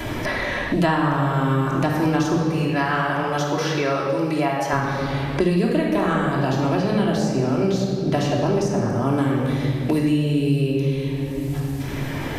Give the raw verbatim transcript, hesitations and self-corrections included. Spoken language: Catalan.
de, de fer una sortida, una excursió, un viatge. Però jo crec que les noves generacions d'això també se n'adonen. Vull dir,